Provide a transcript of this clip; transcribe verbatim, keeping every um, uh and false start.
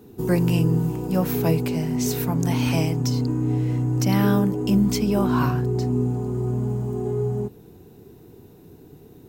bringing your focus from the head down into your heart.